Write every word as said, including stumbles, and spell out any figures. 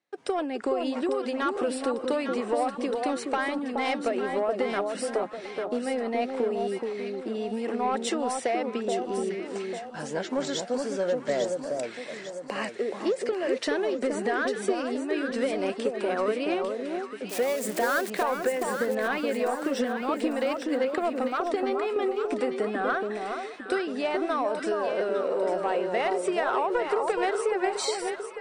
to, nego i ljudi naprosto u toj divoti, u tom spajanju neba i vode naprosto imaju neku i, i mirnoću u sebi. I... A znaš možda što se zove bezdan? Pa, iskreno rečeno i bezdanci imaju dve neke teorije. Bezdan kao bez dna, jer je okružen mnogim rekama, pa malte ne nema nigde dna. To je jedna od uh, ovaj, verzija, a ova druga verzija već